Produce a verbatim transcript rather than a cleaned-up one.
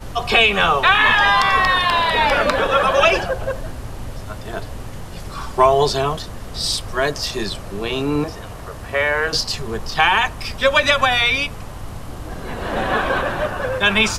Volcano. Hey! Wait! He's not dead. He crawls out, spreads his wings, and prepares to attack. Yeah, wait, yeah, wait. Then he